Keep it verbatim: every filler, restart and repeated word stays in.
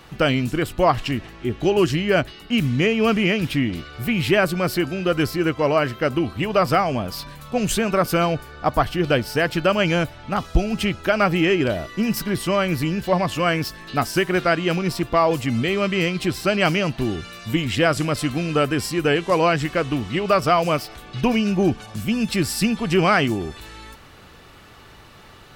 entre esporte, ecologia e meio ambiente. vigésima segunda Descida Ecológica do Rio das Almas. Concentração a partir das sete da manhã na Ponte Canavieira. Inscrições e informações na Secretaria Municipal de Meio Ambiente e Saneamento. vigésima segunda Descida Ecológica do Rio das Almas, domingo, vinte e cinco de maio.